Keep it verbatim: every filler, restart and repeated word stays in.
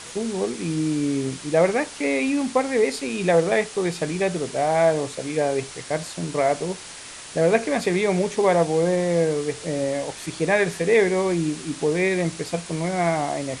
fútbol y, y la verdad es que he ido un par de veces y la verdad esto de salir a trotar o salir a despejarse un rato, la verdad es que me ha servido mucho para poder eh, oxigenar el cerebro y, y poder empezar con nueva energía.